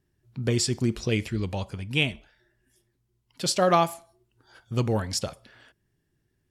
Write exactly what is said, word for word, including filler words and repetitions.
basically play through the bulk of the game. To start off, the boring stuff.